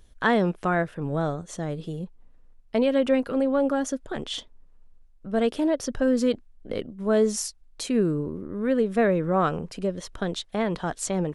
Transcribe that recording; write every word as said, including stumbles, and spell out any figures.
"I am far from well," sighed he, "and yet I drank only one glass of punch. But I cannot suppose it, it was, too, really very wrong to give us punch and hot salmon